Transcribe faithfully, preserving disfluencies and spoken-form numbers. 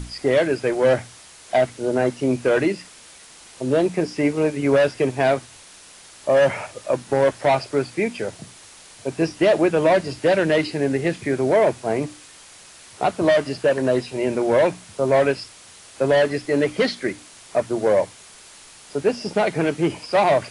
scared as they were after the nineteen thirties. And then conceivably the U S can have a, a more prosperous future. But this debt, we're the largest debtor nation in the history of the world, Plain. Not the largest debtor nation in the world, the largest, the largest in the history of the world. So this is not going to be solved